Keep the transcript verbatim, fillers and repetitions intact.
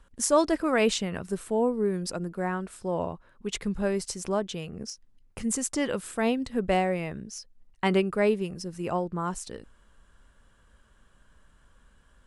The sole decoration of the four rooms on the ground floor, which composed his lodgings, consisted of framed herbariums and engravings of the old masters.